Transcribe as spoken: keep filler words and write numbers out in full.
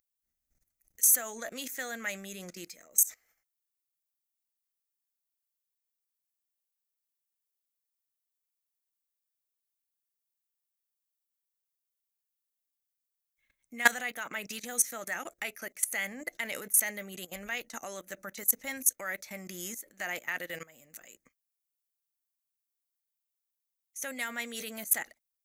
So let me fill in my meeting details. Now that I got my details filled out, I click send, and it would send a meeting invite to all of the participants or attendees that I added in my invite. So now my meeting is set.